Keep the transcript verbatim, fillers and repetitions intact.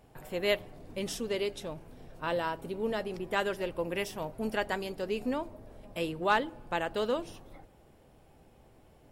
Acceder en su derecho a la tribuna de invitados del Congreso un tratamiento digno e igual para todos.